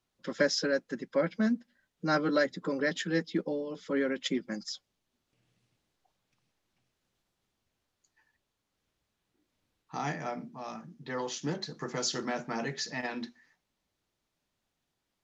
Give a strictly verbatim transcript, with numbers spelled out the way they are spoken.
professor at the department, and I would like to congratulate you all for your achievements. Hi, I'm uh, Daryl Schmidt, a professor of mathematics, and